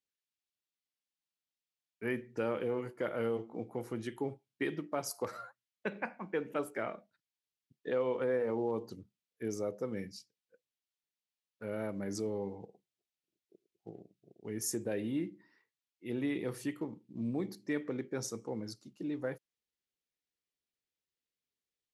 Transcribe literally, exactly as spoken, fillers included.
Então, eu, eu confundi com Pedro Pascoal. Pedro Pascal. É o, é o outro, exatamente. Ah, mas o, o, esse daí, ele, eu fico muito tempo ali pensando, pô, mas o que, que ele vai